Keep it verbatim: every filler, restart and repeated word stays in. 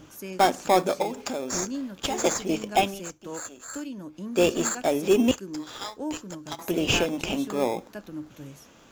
But for the autos, just as with any species, there is a limit to how big the population can grow.